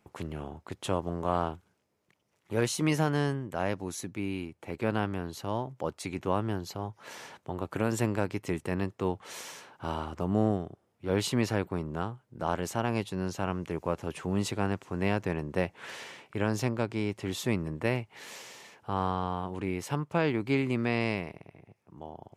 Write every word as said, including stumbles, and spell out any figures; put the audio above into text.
그렇군요. 그쵸. 뭔가 열심히 사는 나의 모습이 대견하면서 멋지기도 하면서 뭔가 그런 생각이 들 때는 또 아, 너무 열심히 살고 있나? 나를 사랑해주는 사람들과 더 좋은 시간을 보내야 되는데 이런 생각이 들 수 있는데 아, 우리 삼팔육일 님의 뭐